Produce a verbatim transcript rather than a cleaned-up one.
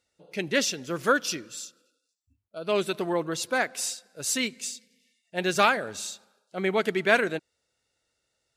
conditions or virtues, uh, those that the world respects, uh, seeks, and desires. I mean, what could be better than